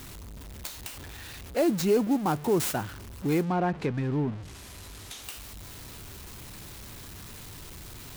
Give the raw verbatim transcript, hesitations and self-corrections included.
Eji egwu Makossa wee mara Cameroon.